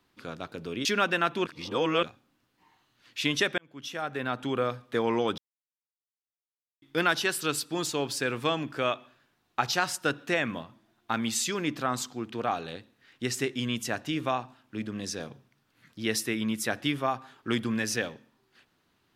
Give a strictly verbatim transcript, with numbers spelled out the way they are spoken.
dacă doriți, și una de natură ideologică. Și începem cu cea de natură teologică. În acest răspuns să observăm că această temă a misiunii transculturale este inițiativa lui Dumnezeu. Este inițiativa lui Dumnezeu.